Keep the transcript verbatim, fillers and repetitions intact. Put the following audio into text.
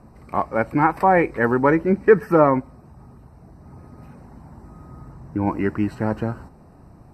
Oh, let's not fight. Everybody can get some. You want your piece, Cha-Cha?